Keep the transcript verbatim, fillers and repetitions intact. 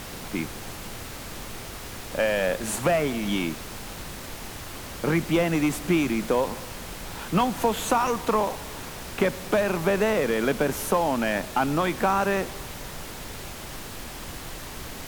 eh, svegli, ripieni di spirito, non fosse altro che per vedere le persone a noi care